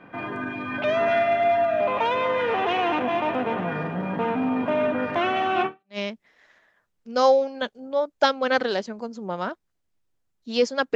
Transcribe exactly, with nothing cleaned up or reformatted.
No, una, no tan buena relación con su mamá y es una